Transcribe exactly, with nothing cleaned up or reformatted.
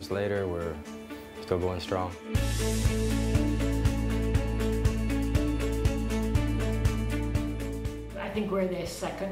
Later, we're still going strong. I think we're their second